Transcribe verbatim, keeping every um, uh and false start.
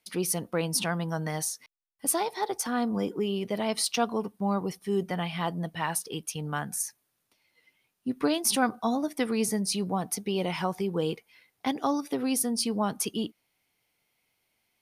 recent brainstorming on this, as I have had a time lately that I have struggled more with food than I had in the past eighteen months. You brainstorm all of the reasons you want to be at a healthy weight and all of the reasons you want to eat.